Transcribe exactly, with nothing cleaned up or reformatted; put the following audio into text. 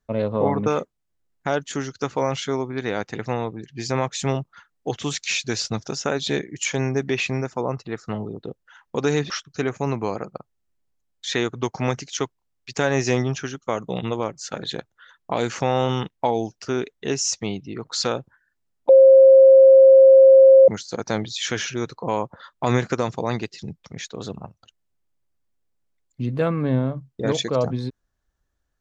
Oraya Orada alınmış. her çocukta falan şey olabilir ya, telefon olabilir. Bizde maksimum otuz kişi de sınıfta sadece üçünde beşinde falan telefon oluyordu. O da hep tuşlu telefonu bu arada. Şey yok, dokunmatik çok, bir tane zengin çocuk vardı, onda vardı sadece. iPhone altı s miydi yoksa zaten biz şaşırıyorduk. Aa, Amerika'dan falan getirilmişti o zamanlar. Cidden mi ya? Yok ya, Gerçekten. biz